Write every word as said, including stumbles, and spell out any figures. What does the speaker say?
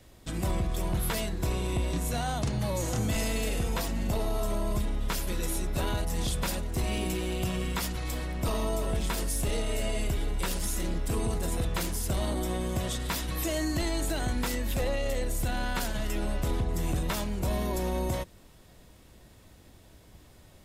Muito feliz, amor meu amor, felicidades pra ti. Pois você é o centro das atenções. Feliz aniversário, meu amor.